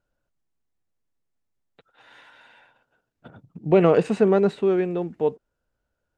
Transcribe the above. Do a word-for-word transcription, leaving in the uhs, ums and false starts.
Bueno, esta semana estuve viendo un podcast